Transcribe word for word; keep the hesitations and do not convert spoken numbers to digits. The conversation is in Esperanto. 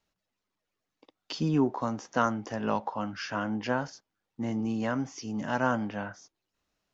Kiu konstante lokon ŝanĝas, neniam sin aranĝas.